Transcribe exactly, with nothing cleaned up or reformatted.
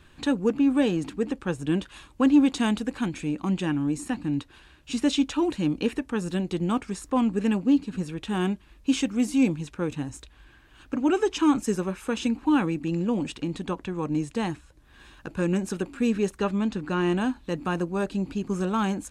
would be raised with the president when he returned to the country on January second. She says she told him if the president did not respond within a week of his return, he should resume his protest. But what are the chances of a fresh inquiry being launched into Doctor Rodney's death? Opponents of the previous government of Guyana, led by the Working People's Alliance,